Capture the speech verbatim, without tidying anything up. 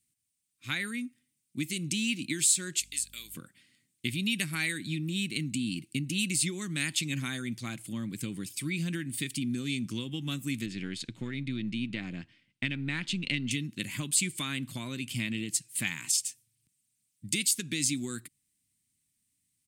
Hiring? With Indeed, your search is over. If you need to hire, you need Indeed. Indeed is your matching and hiring platform with over three hundred fifty million global monthly visitors, according to Indeed data, and a matching engine that helps you find quality candidates fast. Ditch the busy work.